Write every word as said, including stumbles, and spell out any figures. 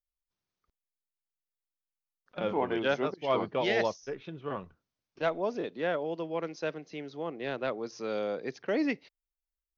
Um, yeah, that's why we got yes. all our predictions wrong. That was it. Yeah, all the one and seven teams won. Yeah, that was. Uh, it's crazy.